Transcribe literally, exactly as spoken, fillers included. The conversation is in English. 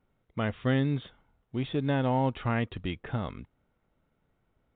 My friends, we should not all try to become